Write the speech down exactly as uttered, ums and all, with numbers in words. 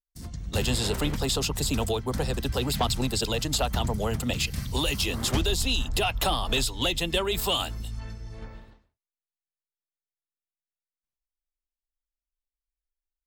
Legends is a free-to-play social casino. Void where prohibited. Play responsibly. Visit legends dot com for more information. Legends with a Z dot com is legendary fun.